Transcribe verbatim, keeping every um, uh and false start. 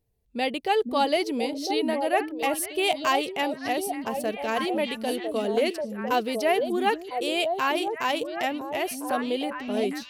Medical कॉलेजमे श्रीनगरक S के I am S आ सरकारी मेडिकल कॉलेज आ विजयपुरक ए आई आई एम एस सम्मिलित अछि।